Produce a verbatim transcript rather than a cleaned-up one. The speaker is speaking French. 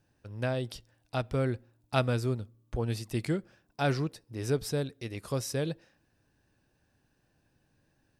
Nike, Apple, Amazon, pour ne citer qu'eux, ajoutent des upsells et des cross-sells